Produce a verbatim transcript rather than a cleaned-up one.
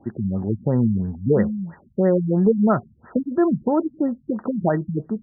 時期がごせんえんで、えー、で、まあ、それでも法律として今回あります